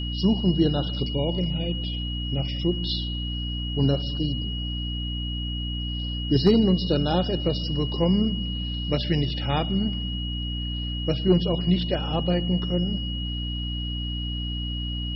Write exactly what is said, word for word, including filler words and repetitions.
suchen wir nach Geborgenheit, nach Schutz und nach Frieden. Wir sehnen uns danach, etwas zu bekommen, was wir nicht haben, was wir uns auch nicht erarbeiten können.